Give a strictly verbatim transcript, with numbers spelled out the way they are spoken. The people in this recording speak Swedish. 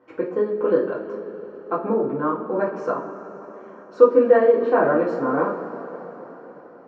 perspektiv på livet, att mogna och växa. Så till dig, kära lyssnare.